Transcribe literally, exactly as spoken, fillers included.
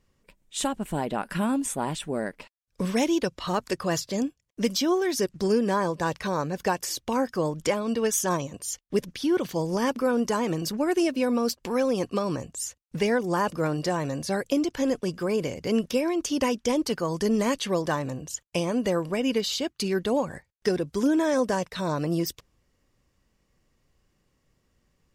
Shopify.com slash work. Ready to pop the question? The jewelers at Blue Nile dot com have got sparkle down to a science with beautiful lab-grown diamonds worthy of your most brilliant moments. Their lab-grown diamonds are independently graded and guaranteed identical to natural diamonds, and they're ready to ship to your door. Go to Blue Nile dot com and use